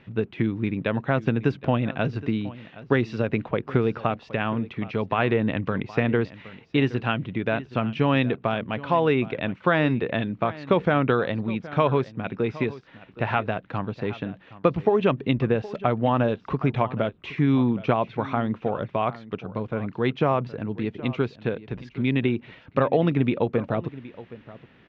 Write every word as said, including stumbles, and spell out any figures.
the two leading Democrats. And at this point, as the race is, I think, quite clearly collapsed down to Joe Biden and Bernie Sanders, it is a time to do that. So I'm joined by my colleague and friend and Vox co-founder and Weeds co-host, Matt Yglesias, to have that conversation. But before we jump into this, I want to quickly talk about two jobs we're hiring for at Vox, which are both, I think, great jobs and will be of interest to, to this community, but are only going to be open for applications.